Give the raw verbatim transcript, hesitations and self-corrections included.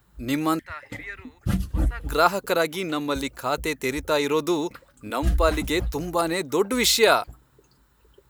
ನಿಮ್ಮಂಥ ಹಿರಿಯರು ಹೊಸ ಗ್ರಾಹಕರಾಗಿ ನಮ್ಮಲ್ಲಿ ಖಾತೆ ತೆರಿತಾ ಇರೋದು ನಮ್ ಪಾಲಿಗೆ ತುಂಬಾನೇ ದೊಡ್ಡ್ ವಿಷ್ಯ.